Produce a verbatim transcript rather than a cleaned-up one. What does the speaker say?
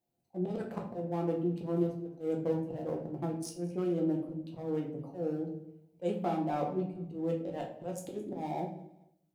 Another couple wanted to join us, but they had both had open heart surgery and they couldn't tolerate the cold. They found out we could do it at Westgate Mall